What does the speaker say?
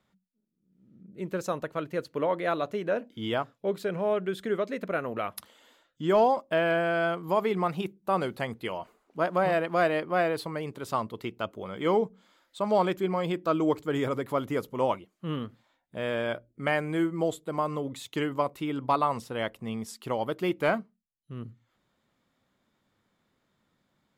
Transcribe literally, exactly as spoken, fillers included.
intressanta kvalitetsbolag i alla tider. Ja. Och sen har du skruvat lite på den, Ola. Ja, eh, vad vill man hitta nu, tänkte jag. Vad, vad, är det, vad, är det, vad är det som är intressant att titta på nu? Jo, som vanligt vill man ju hitta lågt värderade kvalitetsbolag. Mm. Eh, men nu måste man nog skruva till balansräkningskravet lite. Mm.